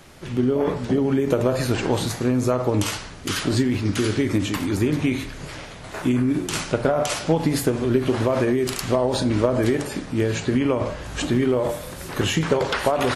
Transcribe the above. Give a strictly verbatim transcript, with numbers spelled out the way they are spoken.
Bilo, bil leta dva tisoč osem sprejem zakon o eksplozivih in pirotehničnih izdelkih in takrat po tistem letu dva tisoč devet, dva tisoč osem in dva tisoč devet je število, število kršitev padlo